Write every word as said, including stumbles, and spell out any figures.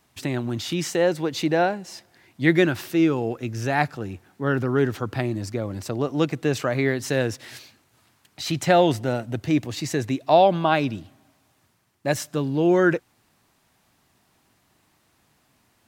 Understand, when she says what she does, you're going to feel exactly where the root of her pain is going. And so look, look at this right here. It says, she tells the, the people, she says, the Almighty, that's the Lord